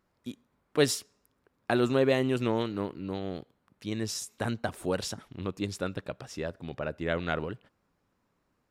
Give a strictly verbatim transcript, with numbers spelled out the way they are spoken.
Y pues a los nueve años no, no, no tienes tanta fuerza, no tienes tanta capacidad como para tirar un árbol.